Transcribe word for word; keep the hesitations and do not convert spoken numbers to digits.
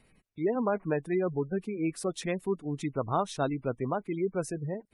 यह मठ मैत्रेय बुद्ध की एक सौ छह फुट ऊंची प्रभावशाली प्रतिमा के लिए प्रसिद्ध है।